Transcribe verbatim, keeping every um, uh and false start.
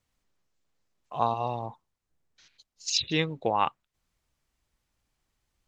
哦，青瓜。